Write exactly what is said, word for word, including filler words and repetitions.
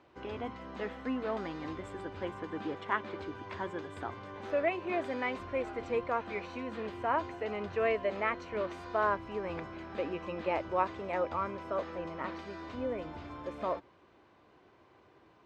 They're free roaming, and this is a place where they'll be attracted to because of the salt. So right here is a nice place to take off your shoes and socks and enjoy the natural spa feeling that you can get walking out on the salt plain and actually feeling the salt.